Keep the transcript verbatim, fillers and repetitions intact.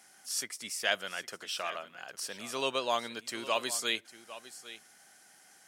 sixty-seven, I took a shot on Mats, and he's a little bit long in the tooth. Obviously,